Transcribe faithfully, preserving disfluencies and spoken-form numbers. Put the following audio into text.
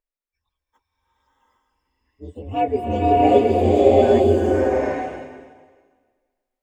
You can have as many babies as you like.